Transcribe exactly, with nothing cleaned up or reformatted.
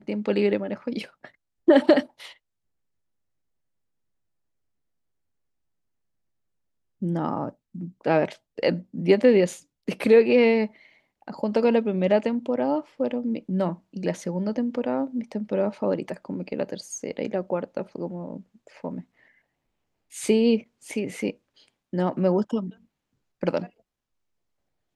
Tiempo libre manejo yo. No, a ver, eh, diez de diez. Creo que junto con la primera temporada fueron mi- no, y la segunda temporada, mis temporadas favoritas, como que la tercera y la cuarta fue como fome. Sí, sí, sí. No, me gusta, perdón.